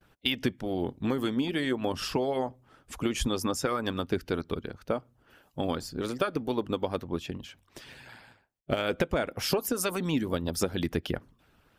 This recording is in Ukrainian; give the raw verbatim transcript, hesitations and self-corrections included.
І, типу, ми вимірюємо, що включно з населенням на тих територіях, так? Ось, результати були б набагато плачевніші. Е, тепер, що це за вимірювання взагалі таке?